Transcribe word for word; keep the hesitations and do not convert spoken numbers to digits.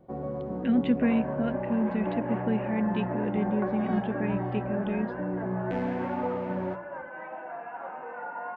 Algebraic block codes are typically hard decoded using algebraic decoders.